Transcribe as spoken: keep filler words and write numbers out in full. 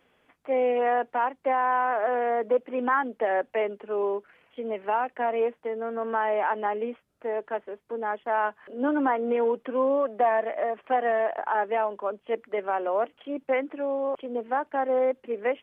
Este partea uh, deprimantă pentru cineva care este nu numai analist, ca să spun așa, nu numai neutru, dar uh, fără a avea un concept de valori, ci pentru cineva care privește